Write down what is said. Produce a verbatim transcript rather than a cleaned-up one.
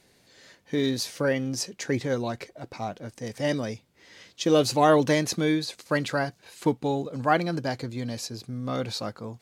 whose friends treat her like a part of their family. She loves viral dance moves, French rap, football, and riding on the back of Younes's motorcycle.